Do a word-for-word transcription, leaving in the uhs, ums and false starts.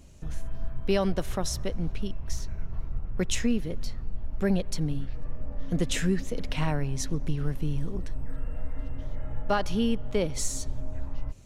Beyond the frostbitten peaks. Retrieve it, bring it to me, and the truth it carries will be revealed. But heed this.